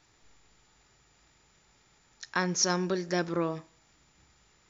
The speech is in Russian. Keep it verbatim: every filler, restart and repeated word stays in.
ансамбль добро